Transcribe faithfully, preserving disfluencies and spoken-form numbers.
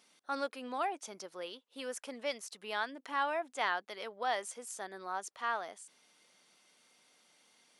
On looking more attentively, he was convinced beyond the power of doubt that it was his son-in-law's palace.